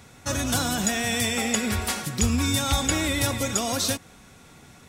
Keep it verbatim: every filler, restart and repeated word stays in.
करना है दुनिया में अब रोशन